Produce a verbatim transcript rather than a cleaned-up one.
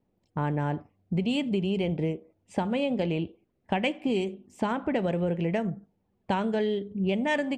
ஆனால் திடீர் திடீரென்று சமயங்களில் கடைக்கு சாப்பிட வருபவர்களிடம் தாங்கள் என்ன அருந்தி